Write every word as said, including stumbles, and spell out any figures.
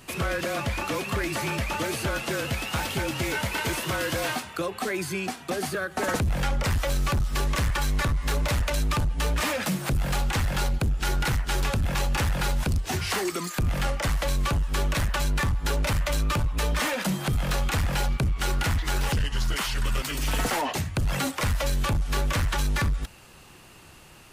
Murder, go crazy, berserker. I killed it, it's murder. Go crazy, berserker. Yeah. Show them. Yeah. Change the station with a new shit.